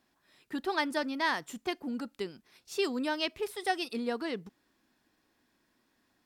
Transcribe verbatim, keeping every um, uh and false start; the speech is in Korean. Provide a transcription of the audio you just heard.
교통안전이나 주택 공급 등 시 운영에 필수적인 인력을